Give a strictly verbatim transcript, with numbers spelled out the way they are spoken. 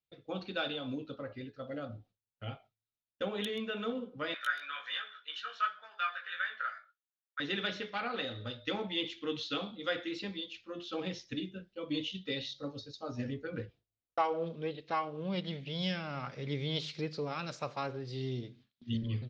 quanto que daria a multa para aquele trabalhador, tá? Então, ele ainda não vai entrar em novembro, a gente não sabe qual data que ele vai entrar, mas ele vai ser paralelo, vai ter um ambiente de produção e vai ter esse ambiente de produção restrita, que é o ambiente de testes para vocês fazerem também. No edital um, ele vinha, ele vinha escrito lá nessa fase de, vinha.